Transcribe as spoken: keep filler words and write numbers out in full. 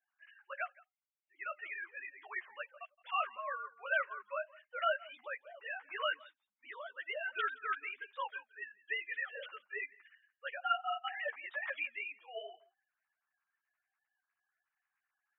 like I'm, you know, taking anything away from like uh, Parma or whatever, but they're not a team like yeah, Milan's Milan, like yeah, their their name itself is, is big and it has a big like a, a heavy, it's a heavy name goal.